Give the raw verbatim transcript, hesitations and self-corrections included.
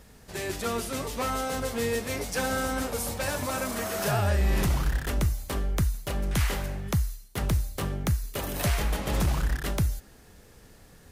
जो जुबान मेरी जान उस पे मर मिट जाए।